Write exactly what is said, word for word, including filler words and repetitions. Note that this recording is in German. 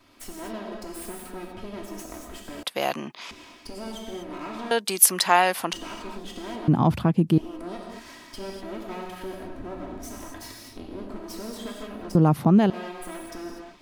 zusammen mit der Software Pegasus aufgespielt werden. Diese Spionage, die zum Teil von staatlichen Stellen in Auftrag gegeben wird, die hat weltweit für Empörung gesorgt. E U-Kommissionschefin Ursula von der Leyen